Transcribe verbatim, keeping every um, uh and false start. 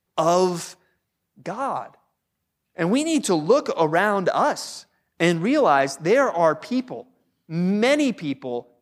of God. And we need to look around us and realize there are people, many people